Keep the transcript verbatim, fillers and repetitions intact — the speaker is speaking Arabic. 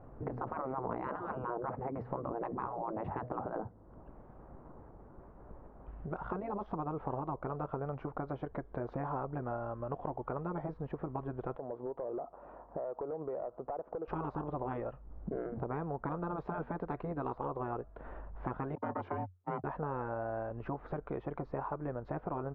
سفرنا معينة ولا هنروح نحجز فندق هناك بقى ومقلناش حياتنا لوحدنا؟ بقى خلينا بص بدل الفرهدة والكلام ده، خلينا نشوف كذا شركة سياحة قبل ما ما نخرج والكلام ده، بحيث نشوف البادجت بتاعتهم مظبوطة ولا لا. آه كلهم بي... انت عارف كل شهر الاسعار بتتغير. تمام، والكلام ده انا السنة اللي فاتت اكيد الاسعار اتغيرت، فخلينا احنا نشوف شركة شركة سياحة قبل ما نسافر، ولا